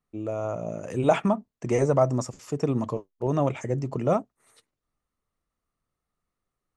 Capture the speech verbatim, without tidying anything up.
ال- اللحمه تجهزها بعد ما صفيت المكرونه والحاجات دي كلها.